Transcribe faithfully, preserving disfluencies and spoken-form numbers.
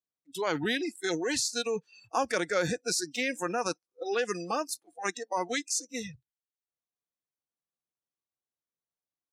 Do I really feel rested, or I've got to go hit this again for another eleven months before I get my weeks again?